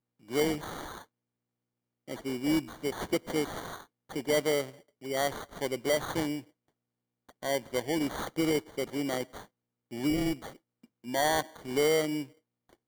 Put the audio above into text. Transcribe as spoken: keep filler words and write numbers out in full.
grace. As we read the scriptures together, we ask for the blessing of the Holy Spirit that we might read, mark, learn,